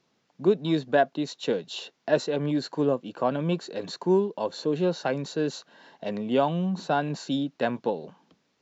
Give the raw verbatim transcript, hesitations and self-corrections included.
Good News Baptist Church, S M U School of Economics and School of Social Sciences and Leong San See Temple.